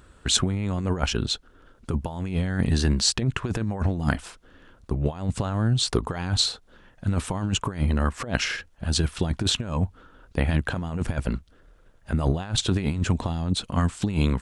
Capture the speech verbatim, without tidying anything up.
swinging on the rushes. The balmy air is instinct with immortal life. The wildflowers, the grass, and the farmer's grain are fresh, as if, like the snow, they had come out of heaven. And the last of the angel clouds are fleeing